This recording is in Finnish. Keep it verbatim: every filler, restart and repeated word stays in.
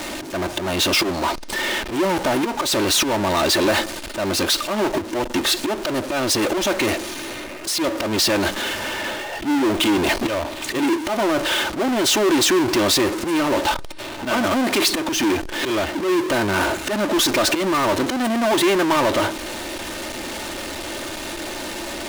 tämä iso summa. Me jaetaan jokaiselle suomalaiselle tämmöiseksi alkupotiksi, jotta ne pääsee osakesijoittamisen jyjyn kiinni. Joo. Eli tavallaan monen suurin synti on se, että niin aloita. Aina, aina keksitään joku syy. Kyllä. No ei tänään. Tänään kurssit laskee, en mä aloita. Tänään en nousi, en mä aloita.